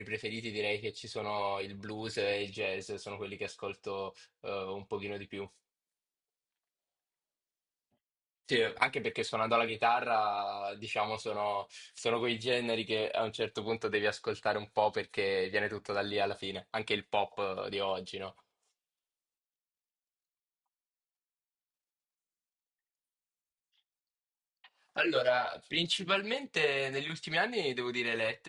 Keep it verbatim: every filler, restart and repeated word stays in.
I preferiti direi che ci sono il blues e il jazz, sono quelli che ascolto eh, un pochino di più. Sì, anche perché suonando la chitarra, diciamo, sono, sono quei generi che a un certo punto devi ascoltare un po' perché viene tutto da lì alla fine, anche il pop di oggi, no? Allora, principalmente negli ultimi anni devo dire elettrica.